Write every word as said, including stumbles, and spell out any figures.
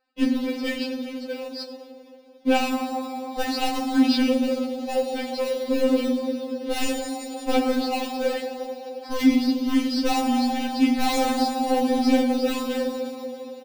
Please, please,